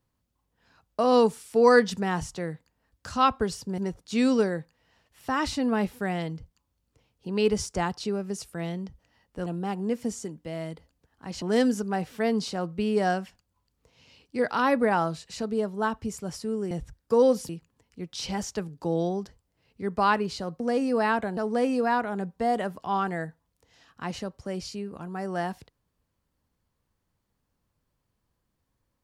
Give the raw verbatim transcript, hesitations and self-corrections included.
Oh, forge master, coppersmith, jeweler, fashion my friend. He made a statue of his friend, then a magnificent bed. I shall, limbs of my friend shall be of. Your eyebrows shall be of lapis lazuli, gold, your chest of gold. Your body shall lay you out on, shall lay you out on a bed of honor. I shall place you on my left,